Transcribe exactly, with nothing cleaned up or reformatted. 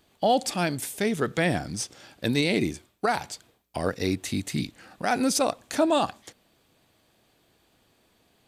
all-time favorite bands in the eighties. Ratt, R A T T. Ratt in the Cellar, come on.